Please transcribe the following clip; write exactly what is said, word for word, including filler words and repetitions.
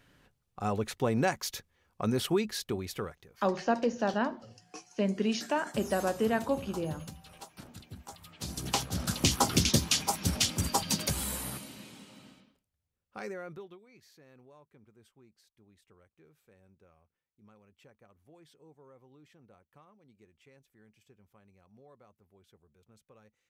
I'll explain next on this week's Deweese Directive. Auzapeza da, zentrista eta baterako kidea. Hi there, I'm Bill Deweese, and welcome to this week's Deweese Directive. And uh, you might want to check out voice over revolution dot com when you get a chance if you're interested in finding out more about the voiceover business. But I